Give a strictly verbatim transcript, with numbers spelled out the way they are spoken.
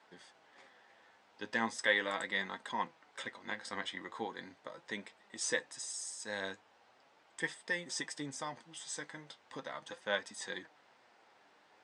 The downscaler, again, I can't click on that because I'm actually recording, but I think it's set to uh, fifteen, sixteen samples per second. Put that up to thirty-two.